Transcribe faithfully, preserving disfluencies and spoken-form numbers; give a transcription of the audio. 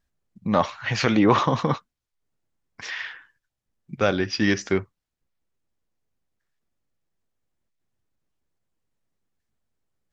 No, es olivo. Dale, sigues tú.